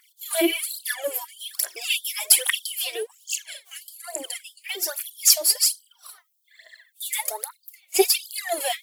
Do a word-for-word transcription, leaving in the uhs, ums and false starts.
Ouais, à nouveau, il y a des natures et du vélo qui vont nous donner plus d'informations ce soir. En attendant, c'est une nouvelle.